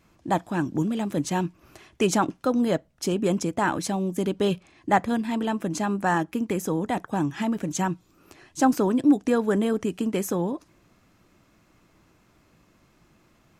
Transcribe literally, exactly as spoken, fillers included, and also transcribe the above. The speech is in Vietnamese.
đạt khoảng bốn mươi lăm phần trăm. Tỷ trọng công nghiệp, chế biến chế tạo trong giê đê pê đạt hơn hai mươi lăm phần trăm và kinh tế số đạt khoảng hai mươi phần trăm. Trong số những mục tiêu vừa nêu thì kinh tế số